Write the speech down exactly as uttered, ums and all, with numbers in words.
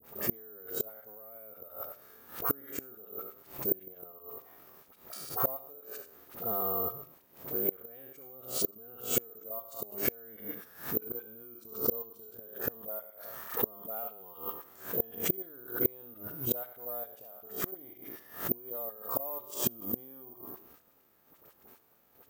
here is Zechariah, the preacher, the, the uh, prophet, uh, the evangelist, the minister of the gospel, sharing the good news with those that had come back from Babylon. And here in Zechariah chapter three, we are caused to view